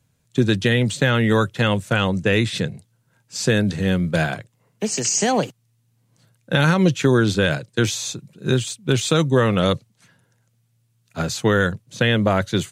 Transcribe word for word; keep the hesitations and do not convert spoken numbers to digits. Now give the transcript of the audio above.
to the Jamestown Yorktown Foundation. Send him back. This is silly. Now, how mature is that? They're, they're, they're so grown up. I swear, sandboxes